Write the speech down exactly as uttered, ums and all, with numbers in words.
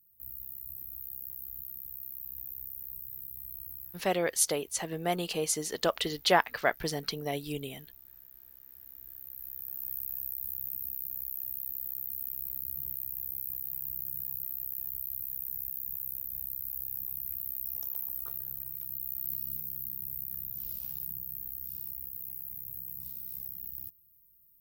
Confederate states have in many cases adopted a jack representing their union.